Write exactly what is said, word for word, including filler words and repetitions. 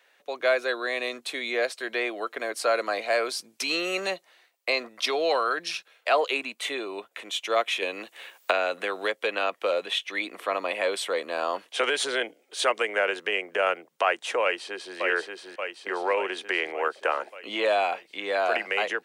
Couple guys I ran into yesterday working outside of my house, Dean and George, L eighty-two Construction. Uh, they're ripping up uh, the street in front of my house right now. So this isn't something that is being done by choice. This is your, this is, your road is being worked on. Yeah, yeah. Pretty major